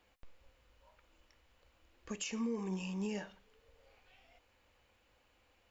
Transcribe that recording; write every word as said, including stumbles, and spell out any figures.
почему мне не